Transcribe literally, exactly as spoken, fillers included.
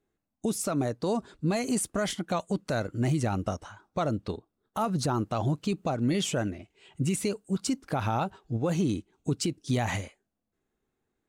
उस समय तो मैं इस प्रश्न का उत्तर नहीं जानता था, परंतु अब जानता हूं कि परमेश्वर ने जिसे उचित कहा वही उचित किया है।